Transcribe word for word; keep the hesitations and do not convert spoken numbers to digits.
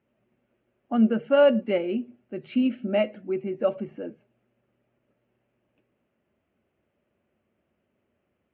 On the third day, the chief met with his officers.